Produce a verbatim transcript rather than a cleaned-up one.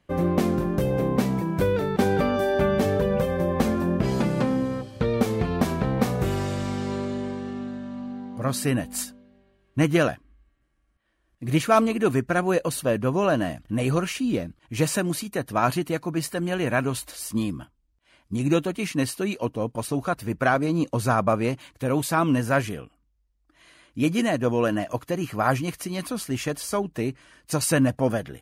Prosinec. Neděle. Když vám někdo vypravuje o své dovolené, nejhorší je, že se musíte tvářit, jako byste měli radost s ním. Nikdo totiž nestojí o to poslouchat vyprávění o zábavě, kterou sám nezažil. Jediné dovolené, o kterých vážně chci něco slyšet, jsou ty, co se nepovedly.